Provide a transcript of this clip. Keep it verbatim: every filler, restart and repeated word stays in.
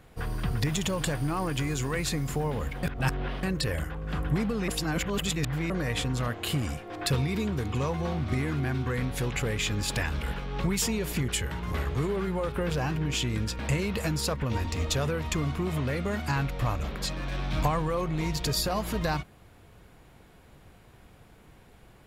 Digital technology is racing forward. At Pentair, we believe national formations are key to leading the global beer membrane filtration standard. We see a future where brewery workers and machines aid and supplement each other to improve labor and products. Our road leads to self-adapt